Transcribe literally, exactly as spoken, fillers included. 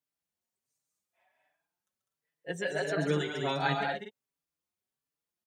That's a, that's a really tough. I think